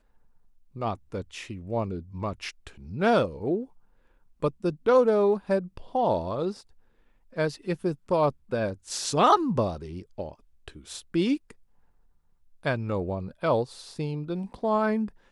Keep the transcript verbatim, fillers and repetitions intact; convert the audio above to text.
Not that she wanted much to know, but the dodo had paused, as if it thought that somebody ought to speak, and no one else seemed inclined